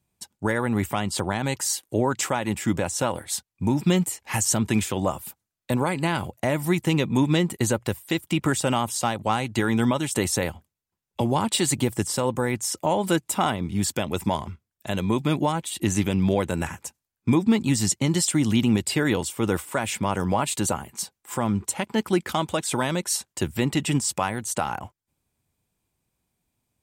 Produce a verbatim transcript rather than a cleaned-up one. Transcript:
Rare and refined ceramics, or tried and true bestsellers, Movement has something she'll love. And right now, everything at Movement is up to fifty percent off site-wide during their Mother's Day sale. A watch is a gift that celebrates all the time you spent with Mom. And a Movement watch is even more than that. Movement uses industry-leading materials for their fresh, modern watch designs, from technically complex ceramics to vintage-inspired style.